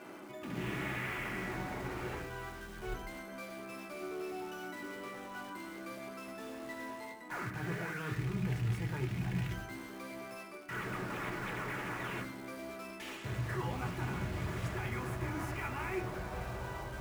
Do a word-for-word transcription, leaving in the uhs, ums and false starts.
こうなったら機体を捨てるしかない。